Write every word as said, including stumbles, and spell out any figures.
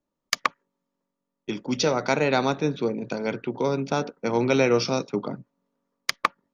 Hilkutxa bakarra eramaten zuen eta gertukoentzat egongela erosoa zeukan.